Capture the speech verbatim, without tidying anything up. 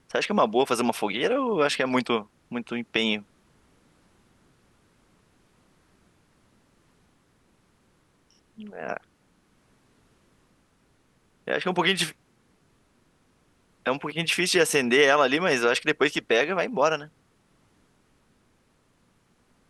Você acha que é uma boa fazer uma fogueira ou acho que é muito, muito empenho? É, eu acho que é um pouquinho, dif- é um pouquinho difícil de acender ela ali, mas eu acho que depois que pega, vai embora, né?